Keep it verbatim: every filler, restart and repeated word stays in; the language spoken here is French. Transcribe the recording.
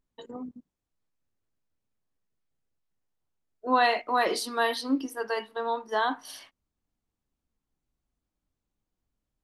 Ouais, ouais, j'imagine que ça doit être vraiment bien.